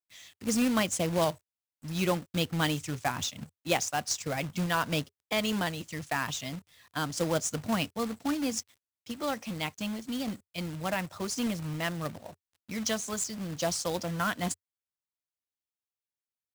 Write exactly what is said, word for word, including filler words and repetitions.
Because you might say, well, you don't make money through fashion. Yes, that's true. I do not make any money through fashion. Um, so what's the point? Well, the point is people are connecting with me, and, and what I'm posting is memorable. Your Just Listed and Just Sold are not necessarily